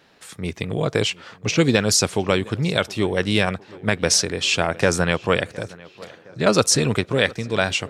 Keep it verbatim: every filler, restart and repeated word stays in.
meeting volt, és most röviden összefoglaljuk, hogy miért jó egy ilyen megbeszéléssel kezdeni a projektet. Ugye az a célunk egy projekt indulásakor,